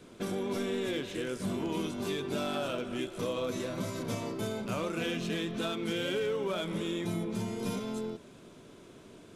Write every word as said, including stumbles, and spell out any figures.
Foi Jesus te dá vitória, não rejeita meu amigo.